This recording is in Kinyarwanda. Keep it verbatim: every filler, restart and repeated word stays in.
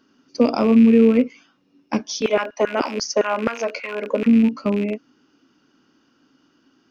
aba muri we, akiratana umusaraba maze akayoborwa n'Umwuka Wera.